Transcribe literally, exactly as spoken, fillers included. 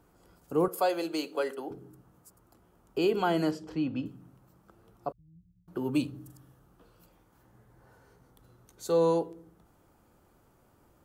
root five will be equal to a minus three b upon two b. So